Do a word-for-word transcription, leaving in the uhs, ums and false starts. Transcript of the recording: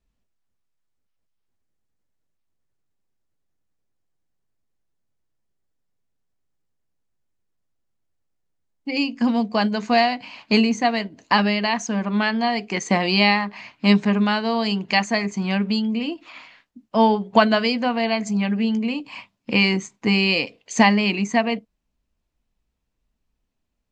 Sí, como cuando fue Elizabeth a ver a su hermana de que se había enfermado en casa del señor Bingley, o cuando había ido a ver al señor Bingley, este, sale Elizabeth.